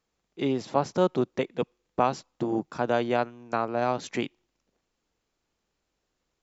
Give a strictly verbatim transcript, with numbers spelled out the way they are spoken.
it is faster to take the bus to Kadayanallur Street